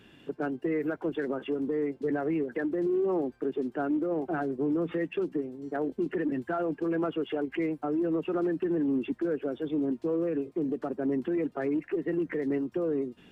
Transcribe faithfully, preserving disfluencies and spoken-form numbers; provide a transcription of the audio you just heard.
importante es la conservación de, de la vida. Se han venido presentando algunos hechos de, de ha incrementado un problema social que ha habido no solamente en el municipio de Soacha, sino en todo el, el departamento y el país, que es el incremento de,